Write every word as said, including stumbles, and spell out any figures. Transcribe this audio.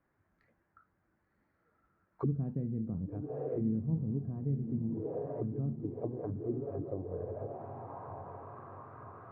คุณลูกค้าใจเย็นก่อนนะครับคือห้องของลูกค้าเนี่ยจริงๆมันก็ถูกต้องตามที่ลูกค้าจองมานะครับ